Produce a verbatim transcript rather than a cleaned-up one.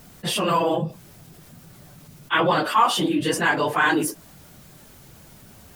I want to caution you, just not go find these